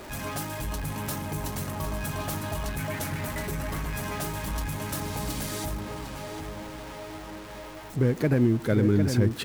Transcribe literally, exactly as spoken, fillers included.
በቀዳሚው ቃለ ምልልሳችን